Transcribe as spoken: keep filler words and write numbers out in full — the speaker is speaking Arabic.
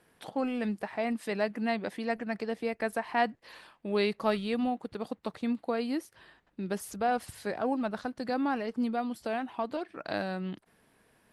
ادخل الامتحان في لجنة، يبقى في لجنة كده فيها كذا حد ويقيمه، كنت باخد تقييم كويس. بس بقى في اول ما دخلت جامعة لقيتني بقى مستواي انحدر.